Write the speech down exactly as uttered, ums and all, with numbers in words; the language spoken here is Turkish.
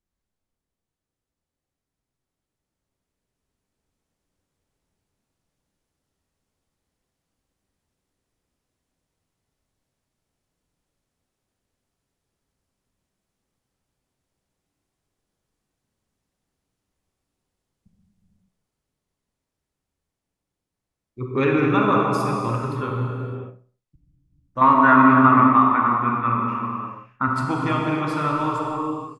Yok böyle bölümler var mı? Yok bana katılıyorum. Daha değerli bölümler var. Daha faydalı bölümler var. Yani tıp okuyan biri mesela